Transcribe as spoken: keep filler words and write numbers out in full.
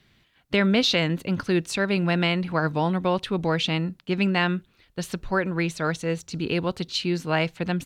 Their missions include serving women who are vulnerable to abortion, giving them the support and resources to be able to choose life for themselves